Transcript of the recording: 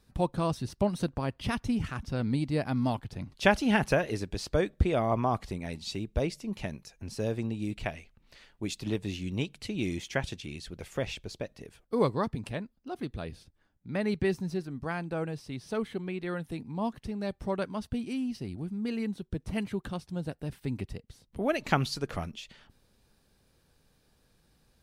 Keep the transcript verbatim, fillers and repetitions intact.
Podcast is sponsored by Chatty Hatter Media and Marketing. Chatty Hatter is a bespoke P R marketing agency based in Kent and serving the U K, which delivers unique-to-you strategies with a fresh perspective. Oh, I grew up in Kent. Lovely place. Many businesses and brand owners see social media and think marketing their product must be easy, with millions of potential customers at their fingertips. But when it comes to the crunch,